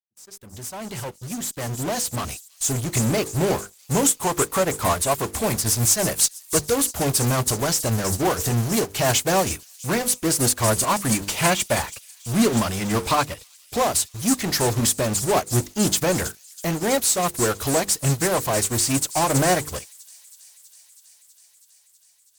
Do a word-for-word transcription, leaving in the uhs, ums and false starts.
System designed to help you spend less money so you can make more. Most corporate credit cards offer points as incentives, but those points amount to less than their worth in real cash value. Ramps business cards offer you cash back, real money in your pocket. Plus, you control who spends what with each vendor. And Ramps software collects and verifies receipts automatically.